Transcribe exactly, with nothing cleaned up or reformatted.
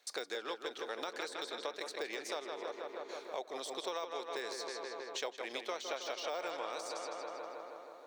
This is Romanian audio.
deloc, pentru că n-a crescut în toată experiența lor, au cunoscut-o la botez și au primit-o așa și așa a rămas,